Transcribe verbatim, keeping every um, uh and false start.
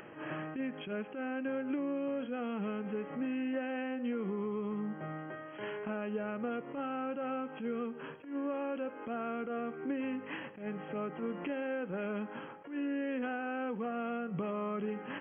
It's just an illusion, just me and you. I am a part of you, you are a part of me, and so together we are one body.